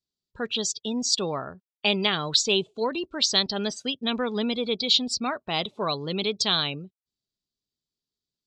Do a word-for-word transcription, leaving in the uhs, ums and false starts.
purchased in-store. And now save forty percent on the Sleep Number limited edition smart bed for a limited time.